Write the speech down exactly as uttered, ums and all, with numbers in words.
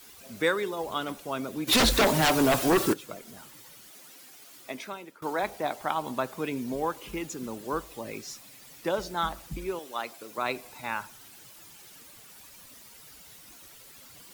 very low unemployment. We just don't have enough workers right now. And trying to correct that problem by putting more kids in the workplace does not feel like the right path